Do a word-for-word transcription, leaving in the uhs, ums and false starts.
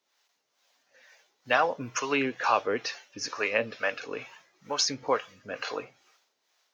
Now I'm fully recovered, physically and mentally. Most important, mentally.